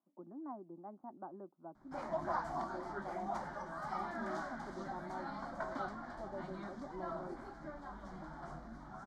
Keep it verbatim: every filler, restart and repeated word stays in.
của nước này để ngăn chặn bạo lực và kích động bạo lực. Trong cuộc điện đàm này, Tổng thống Joe Biden đã nhận lời mời